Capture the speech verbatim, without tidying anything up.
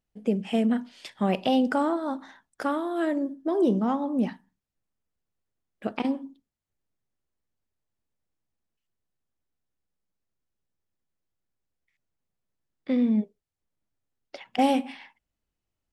tìm thêm ha. Hội An có có món gì ngon không nhỉ? Đồ ăn. Ừ. Ê,